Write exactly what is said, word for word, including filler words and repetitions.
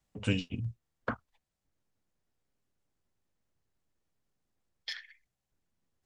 de-